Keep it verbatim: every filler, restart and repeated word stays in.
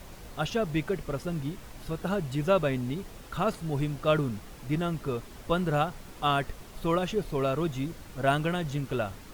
अशा बिकट प्रसंगी स्वतः जिजाबाईंनी खास मोहीम काढून दिनांक पंधरा आठ सोळाशे सोळा रोजी रांगणा जिंकला.